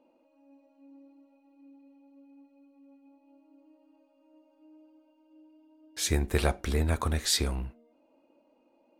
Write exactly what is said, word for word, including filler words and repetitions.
Siente la plena conexión